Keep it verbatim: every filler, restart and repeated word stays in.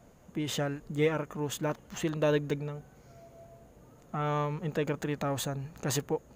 official, J R Cruz, lahat po silang dadagdag ng um, Integra three thousand kasi po